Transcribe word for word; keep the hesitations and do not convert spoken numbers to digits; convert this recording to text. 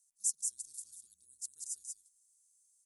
I suppose they find it more expressive.